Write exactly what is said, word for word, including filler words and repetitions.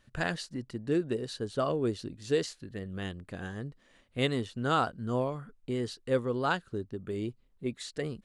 capacity to do this has always existed in mankind and is not, nor is ever likely to be, extinct.